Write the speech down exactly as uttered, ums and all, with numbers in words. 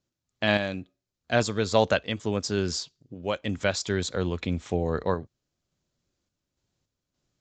And as a result, that influences what investors are looking for or